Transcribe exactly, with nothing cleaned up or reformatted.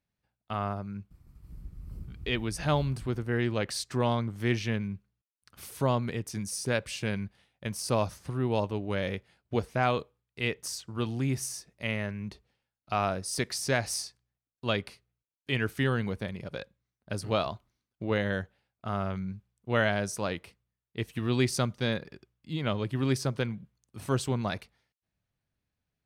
Um, it was helmed with a very like strong vision from its inception and saw through all the way. Without its release and uh, success, like interfering with any of it as well. Where, um, whereas like if you release something, you know, like you release something, the first one like